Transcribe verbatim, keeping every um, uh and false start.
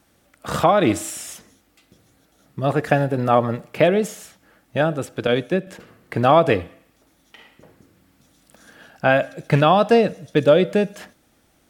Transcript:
Charis. Manche kennen den Namen Charis. Ja, das bedeutet Gnade. Äh, Gnade bedeutet